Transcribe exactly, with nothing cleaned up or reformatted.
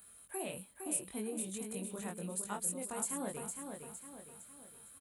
Pray, whose opinions did you think would have the most obstinate vitality?